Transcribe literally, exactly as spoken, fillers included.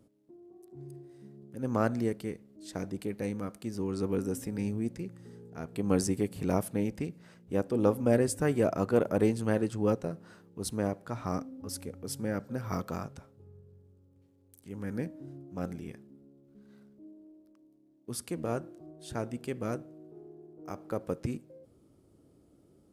मैंने मान लिया कि शादी के टाइम आपकी ज़ोर ज़बरदस्ती नहीं हुई थी, आपकी मर्ज़ी के ख़िलाफ़ नहीं थी, या तो लव मैरिज था या अगर अरेंज मैरिज हुआ था उसमें आपका हाँ उसके उसमें आपने हाँ कहा था। ये मैंने मान लिया। उसके बाद शादी के बाद आपका पति